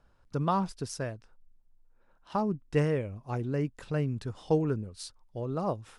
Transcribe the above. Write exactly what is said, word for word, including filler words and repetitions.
The Master said, "How dare I lay claim to holiness or love?